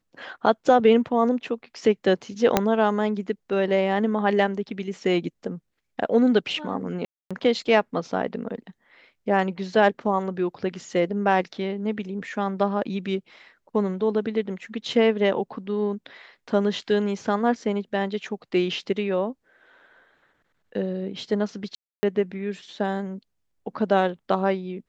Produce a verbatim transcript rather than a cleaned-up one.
Hatta benim puanım çok yüksekti Hatice. Ona rağmen gidip böyle yani mahallemdeki bir liseye gittim. Ya onun da Ha, pişmanlığını yaşıyorum. Keşke yapmasaydım öyle. Yani güzel puanlı bir okula gitseydim belki ne bileyim şu an daha iyi bir konumda olabilirdim. Çünkü çevre, okuduğun, tanıştığın insanlar seni bence çok değiştiriyor. Ee, işte nasıl bir çevrede büyürsen o kadar daha iyi